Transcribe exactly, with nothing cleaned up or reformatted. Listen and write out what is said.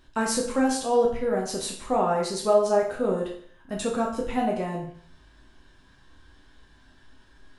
I suppressed all appearance of surprise as well as I could, and took up the pen again.